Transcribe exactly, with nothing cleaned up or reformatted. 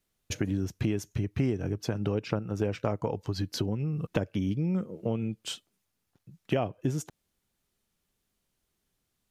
Beispiel dieses P S P P, da gibt es ja in Deutschland eine sehr starke Opposition dagegen und ja, ist es